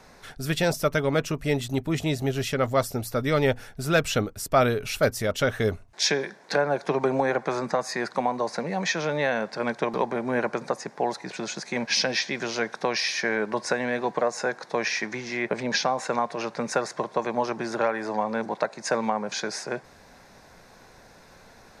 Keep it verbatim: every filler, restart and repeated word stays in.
Zwycięzca tego meczu pięć dni później zmierzy się na własnym stadionie z lepszym z pary Szwecja-Czechy. Czy trener, który obejmuje reprezentację, jest komandosem? Ja myślę, że nie. Trener, który obejmuje reprezentację Polski, jest przede wszystkim szczęśliwy, że ktoś docenił jego pracę, ktoś widzi w nim szansę na to, że ten cel sportowy może być zrealizowany, bo taki cel mamy wszyscy.